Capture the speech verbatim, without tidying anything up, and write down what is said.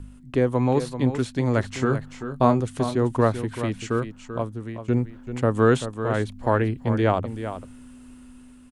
gave a most interesting lecture on the physiographic feature of the region traversed by his party in the autumn.